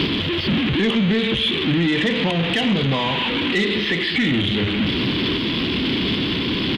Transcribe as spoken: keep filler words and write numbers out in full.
Urgut lui répond calmement et s'excuse.